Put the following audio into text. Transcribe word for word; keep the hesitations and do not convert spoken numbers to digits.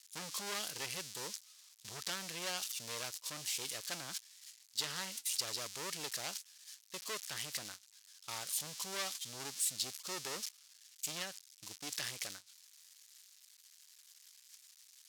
ᱩᱱᱠᱩᱣᱟᱜ ᱨᱮᱦᱮᱫ ᱫᱚ ᱵᱷᱩᱴᱟᱱ ᱨᱮᱭᱟᱜ ᱢᱮᱨᱟᱠ ᱠᱷᱚᱱ ᱦᱮᱡ ᱟᱠᱟᱱᱟ, ᱡᱟᱦᱟᱸᱭ ᱡᱟᱡᱟᱵᱚᱨ ᱞᱮᱠᱟ ᱛᱮᱠᱚ ᱛᱟᱦᱮᱸ ᱠᱟᱱᱟ ᱟᱨ ᱩᱱᱠᱩᱣᱟᱜ ᱢᱩᱲᱩᱫ ᱡᱤᱵᱠᱟᱹ ᱫᱚ ᱤᱭᱟᱠ ᱜᱩᱯᱤ ᱛᱟᱦᱮᱸ ᱠᱟᱱᱟ।